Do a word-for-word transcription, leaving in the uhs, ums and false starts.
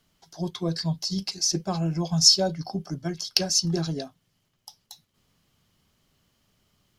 Le proto-atlantique sépare la Laurentia du couple Baltica-Siberia.